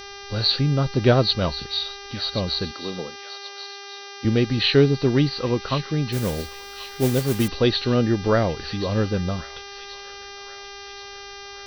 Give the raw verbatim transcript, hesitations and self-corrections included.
"Blaspheme not the gods, Malchus," Giscon said gloomily. "You may be sure that the wreath of a conquering general will never be placed around your brow if you honor them not."